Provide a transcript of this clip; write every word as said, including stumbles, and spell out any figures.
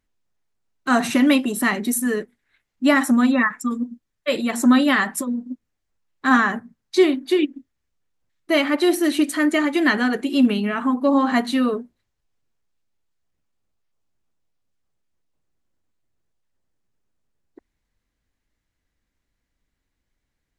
呃选美比赛，就是亚什么亚洲，对亚什么亚洲啊，就就对他就是去参加，他就拿到了第一名，然后过后他就